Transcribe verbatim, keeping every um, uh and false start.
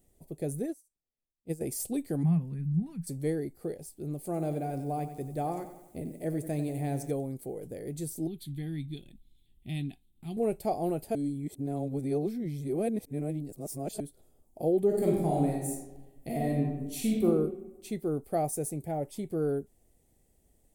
because this is a sleeker model. It looks very crisp. In the front of it, I like the dock and everything it has going for it there. It just looks very good. And I want to talk on a touch, you know, with the older components and cheaper, cheaper processing power, cheaper